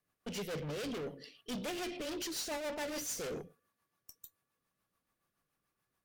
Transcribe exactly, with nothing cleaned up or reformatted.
de vermelho e de repente o sol apareceu.